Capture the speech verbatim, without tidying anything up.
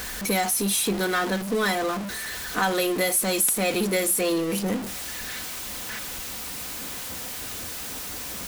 ter assistido nada com ela, além dessas séries, desenhos, né?